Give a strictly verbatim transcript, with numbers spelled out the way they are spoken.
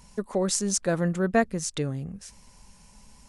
Her courses governed Rebecca's doings.